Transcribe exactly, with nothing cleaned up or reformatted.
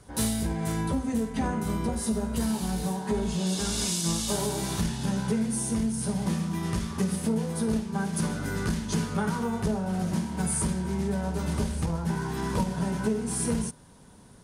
Trouver le calme dans ce vacarme avant que je n'arrive en haut. La désaison, des fautes matin, je m'abandonne à ces lueurs d'autrefois. Auprès des saisons.